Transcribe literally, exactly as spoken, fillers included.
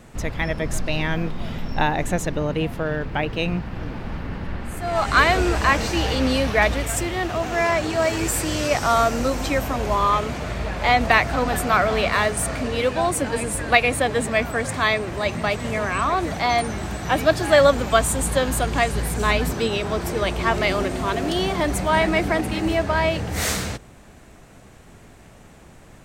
to kind of expand uh, accessibility for biking? So I'm actually a new graduate student over at U I U C, um, moved here from Guam, and back home it's not really as commutable, so this is, like I said, this is my first time like biking around, and as much as I love the bus system, sometimes it's nice being able to like have my own autonomy, hence why my friends gave me a bike.